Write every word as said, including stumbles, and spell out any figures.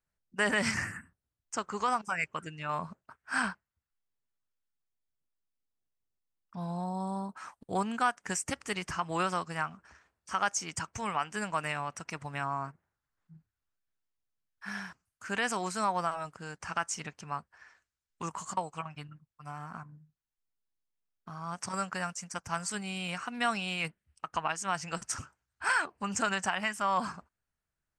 네네. 저 그거 상상했거든요. 어, 온갖 그 스태프들이 다 모여서 그냥 다 같이 작품을 만드는 거네요. 어떻게 보면. 그래서 우승하고 나면 그 다 같이 이렇게 막 울컥하고 그런 게 있는 거구나. 아, 저는 그냥 진짜 단순히 한 명이 아까 말씀하신 것처럼 운전을 잘 해서